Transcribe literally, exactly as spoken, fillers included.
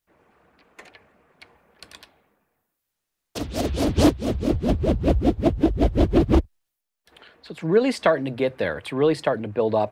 So it's really starting to get there. It's really starting to build up.